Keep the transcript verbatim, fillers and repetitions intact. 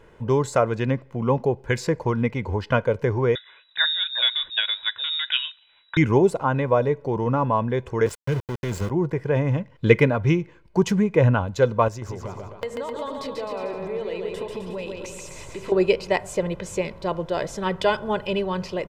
दो सार्वजनिक पूलों को फिर से खोलने की घोषणा करते हुए कि रोज आने वाले कोरोना मामले थोड़े स्थिर होते जरूर दिख रहे हैं, लेकिन अभी कुछ भी कहना जल्दबाजी होगा। Before we get to that seventy percent double dose, and I don't want anyone to let